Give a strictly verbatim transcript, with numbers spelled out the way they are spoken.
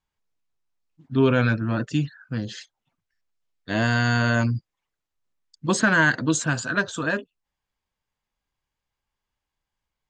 دور انا دلوقتي ماشي. آم، بص انا بص هسألك سؤال.